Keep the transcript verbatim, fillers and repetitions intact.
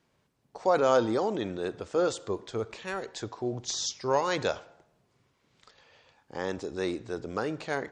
quite early on in the, the first book to a character called Strider. And the, the, the main character